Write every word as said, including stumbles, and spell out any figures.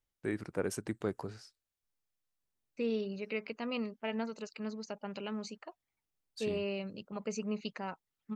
de disfrutar este tipo de cosas. Sí, yo creo que también para nosotros que nos gusta tanto la música Sí, eh, y como que significa